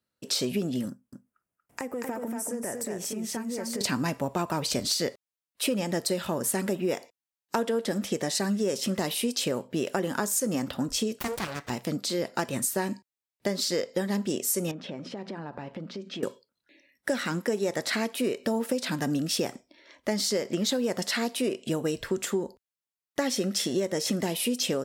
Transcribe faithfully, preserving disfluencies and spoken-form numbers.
持运营。爱桂发公司的最新商业市场脉搏报告显示，去年的最后三个月，澳洲整体的商业信贷需求比二零二四年同期增长了 百分之二点三， 但是仍然比四年前下降了 百分之九。 各行各业的差距都非常的明显，但是零售业的差距尤为突出。大型企业的信贷需求